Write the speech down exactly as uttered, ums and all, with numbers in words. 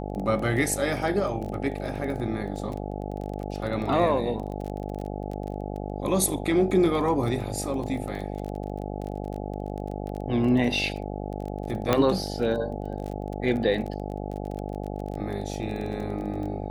ب- بجس اي حاجه او ببيك اي حاجه في دماغي، صح؟ مش حاجه اه معينه يعني. اه خلاص اوكي، ممكن نجربها دي، حاسسها لطيفه يعني. ماشي. تبدا انت. خلاص، آه، ابدأ انت. ماشي.